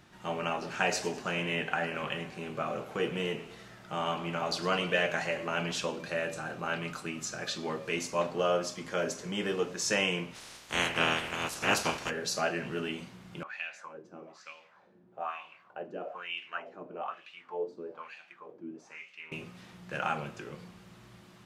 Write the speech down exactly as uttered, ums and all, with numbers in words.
Um, when I was in high school playing it, I didn't know anything about equipment. Um, you know, I was running back, I had lineman shoulder pads, I had lineman cleats, I actually wore baseball gloves because to me they looked the same. And uh, I was a basketball player, so I didn't really, you know, have someone to tell me. So um, I definitely like helping out other people so they don't have to go through the same thing that I went through.